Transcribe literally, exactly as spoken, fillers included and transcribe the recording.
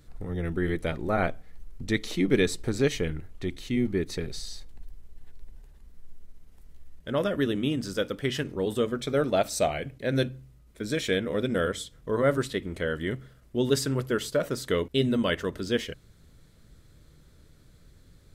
we're going to abbreviate that lat, decubitus position, decubitus. And all that really means is that the patient rolls over to their left side, and the physician or the nurse or whoever's taking care of you will listen with their stethoscope in the mitral position.